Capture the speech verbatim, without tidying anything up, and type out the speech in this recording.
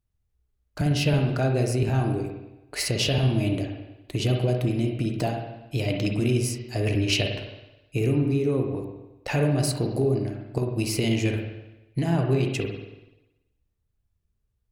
Kandi shaaha mukaaga z'eihangwe kuhisa shaaha mwenda tuija kuba twine empita ya degrees abiri n'ishatu. Era omu bwire obwo tihariho masiko goona g'okugwisa enjura. N'ahabw'ekyo